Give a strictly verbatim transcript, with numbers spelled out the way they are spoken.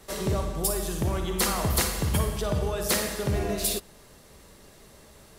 Y'all boys just run your mouth. Heard y'all boys anthem in this shit.